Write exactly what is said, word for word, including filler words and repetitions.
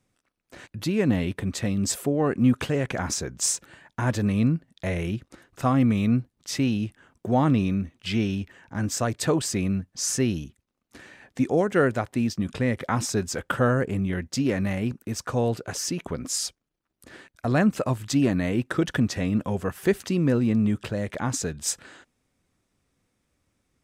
D N A contains four nucleic acids: adenine, A, thymine, T, guanine, G, and cytosine, C. The order that these nucleic acids occur in your D N A is called a sequence. A length of D N A could contain over fifty million nucleic acids,